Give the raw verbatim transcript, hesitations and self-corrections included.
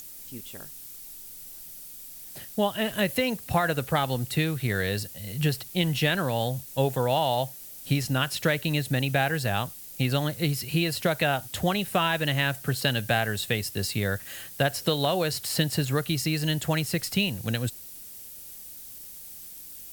future. Well, I think part of the problem, too, here is just in general, overall, he's not striking as many batters out. He's only he's, he has struck out twenty-five point five percent of batters faced this year. That's the lowest since his rookie season in twenty sixteen, when it was